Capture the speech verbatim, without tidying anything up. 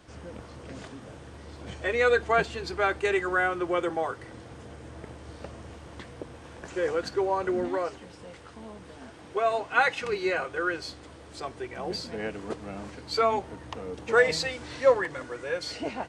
Any other questions about getting around the weather mark? Okay, let's go on to a run. Well, actually, yeah, there is something else. So, Tracy, you'll remember this.